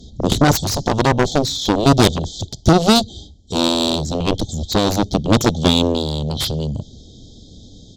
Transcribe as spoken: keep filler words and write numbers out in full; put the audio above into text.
נכנס ועושה את העבודה באופן סולידי אבל אפקטיבי, זה מרים את הקבוצה הזאת באמת לגבהים מרשימים.